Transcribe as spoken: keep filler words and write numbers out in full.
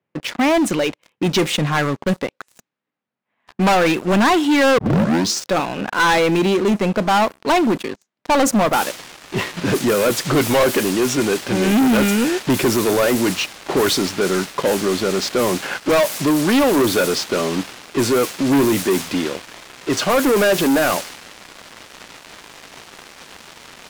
to translate Egyptian hieroglyphics. Murray, when I hear stone, I immediately think about languages. Tell us more about it. Yeah, that's good marketing, isn't it? Mm-hmm. That's because of the language courses that are called Rosetta Stone. Well, the real Rosetta Stone is a really big deal. It's hard to imagine now.